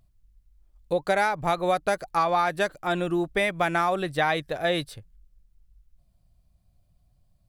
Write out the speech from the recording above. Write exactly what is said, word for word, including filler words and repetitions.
ओकरा भगवतक आवाजक अनुरूपेँ बनाओल जाइत अछि।